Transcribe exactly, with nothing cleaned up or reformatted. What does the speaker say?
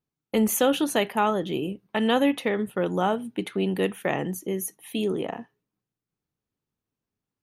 In social psychology, another term for love between good friends is philia.